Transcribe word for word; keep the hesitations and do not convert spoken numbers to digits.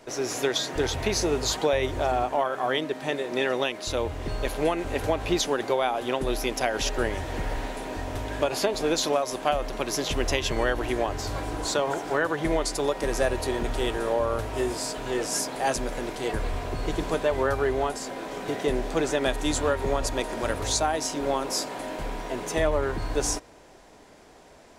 Is there's there's pieces of the display uh, are, are independent and interlinked, so if one if one piece were to go out, you don't lose the entire screen. But essentially this allows the pilot to put his instrumentation wherever he wants. So wherever he wants to look at his attitude indicator or his his azimuth indicator, he can put that wherever he wants. He can put his M F Ds wherever he wants, make them whatever size he wants, and tailor this